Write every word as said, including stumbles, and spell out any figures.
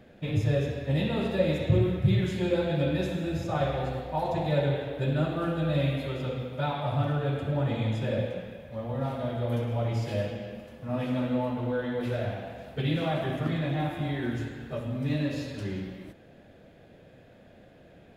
And he says, and in those days, Peter stood up in the midst of the disciples. Altogether, the number of the names was about one hundred twenty, and said, well, we're not going to go into what he said. We're not even going to go into where he was at. But you know, after three and a half years of ministry,